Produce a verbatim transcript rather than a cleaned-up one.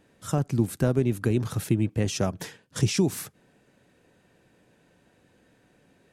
אחת לוותה בנפגעים חפים מפשע. חישוף